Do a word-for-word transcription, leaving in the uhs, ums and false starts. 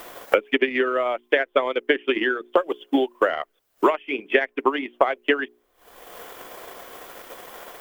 Let's give it your uh, stats on officially here. Let's start with Schoolcraft. Rushing, Jack DeVries, five carries,